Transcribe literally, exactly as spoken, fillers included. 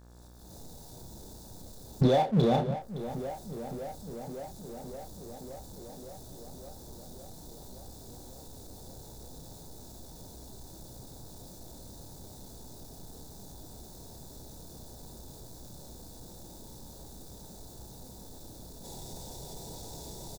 Yeah, yeah, yeah, yeah, yeah, yeah, yeah, yeah, yeah, yeah, yeah,